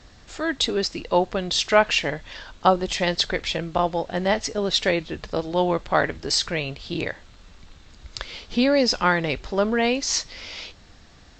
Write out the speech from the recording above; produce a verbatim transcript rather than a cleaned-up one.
referred to as the open structure of the transcription bubble, and that's illustrated to the lower part of the screen here. Here is R N A polymerase.